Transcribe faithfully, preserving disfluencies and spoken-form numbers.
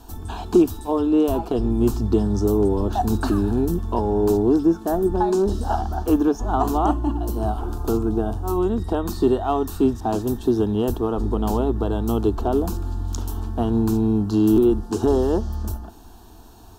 If only I can meet Denzel Washington or who's this guy by the way? Idris Elba. Yeah, that's the guy. When it comes to the outfits, I haven't chosen yet what I'm gonna wear, but I know the color and the hair.